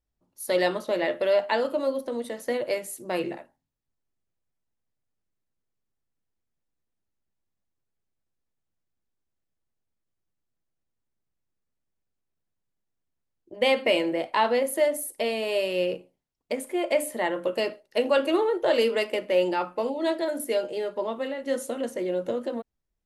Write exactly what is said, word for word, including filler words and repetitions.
Solemos bailar, pero algo que me gusta mucho hacer es bailar. Depende, a veces eh, es que es raro porque en cualquier momento libre que tenga, pongo una canción y me pongo a bailar yo solo, o sea, yo no tengo que mover.